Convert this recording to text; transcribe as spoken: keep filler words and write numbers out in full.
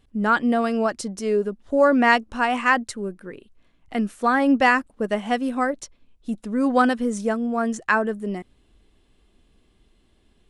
Not knowing what to do, the poor magpie had to agree, and flying back with a heavy heart, he threw one of his young ones out of the nest.